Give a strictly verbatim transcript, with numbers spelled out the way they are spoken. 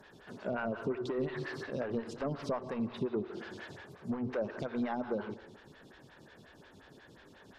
uh, porque a gente não só tem tido muita caminhada